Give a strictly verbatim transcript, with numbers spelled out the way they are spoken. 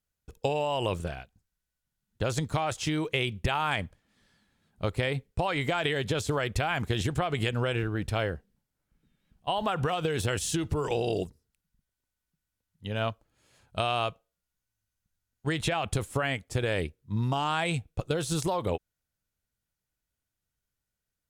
All of that. Doesn't cost you a dime. Okay? Paul, you got here at just the right time because you're probably getting ready to retire. All my brothers are super old. You know? Uh, reach out to Frank today. My, there's his logo.